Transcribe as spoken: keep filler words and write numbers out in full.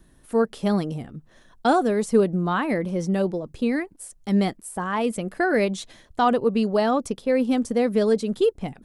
for killing him. Others who admired his noble appearance, immense size, and courage thought it would be well to carry him to their village and keep him.